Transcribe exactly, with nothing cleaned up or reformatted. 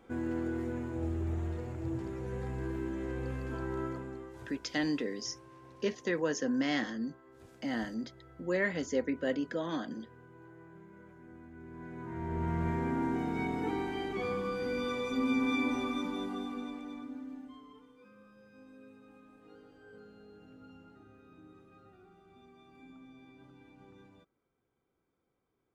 Pretenders, if there was a man, and where has everybody gone?